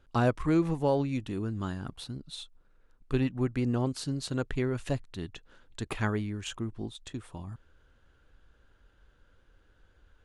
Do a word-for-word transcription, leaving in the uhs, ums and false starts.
I approve of all you do in my absence, but it would be nonsense and appear affected to carry your scruples too far.